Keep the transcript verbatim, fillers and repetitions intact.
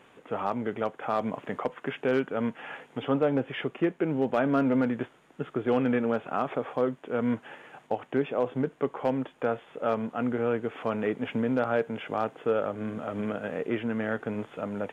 zu haben geglaubt haben, auf den Kopf gestellt. Ähm, ich muss schon sagen, dass ich schockiert bin, wobei man, wenn man die Dis- Diskussion in den U S A verfolgt, ähm, auch durchaus mitbekommt, dass ähm, Angehörige von ethnischen Minderheiten, Schwarze, ähm, ähm, Asian Americans, ähm,